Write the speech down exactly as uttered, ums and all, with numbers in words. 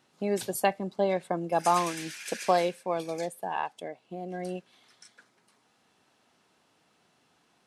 He was the second player from Gabon to play for Larissa after Henri